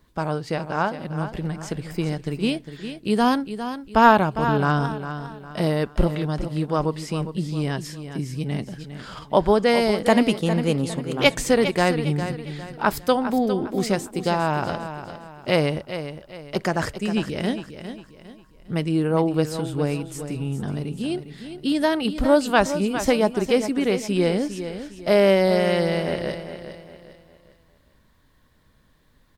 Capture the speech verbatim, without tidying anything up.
παραδοσιακά, ενώ πριν να εξελιχθεί η ιατρική, ήταν πάρα πολλά ε, προβληματική από άποψη υγείας της γυναίκας. Οπότε ήταν επικίνδυνη σου. Εξαιρετικά επικίνδυνη. Αυτό που ουσιαστικά εκατακτήθηκε με τη Roe versus Wade στην Αμερική ήταν η πρόσβαση σε ιατρικές υπηρεσίες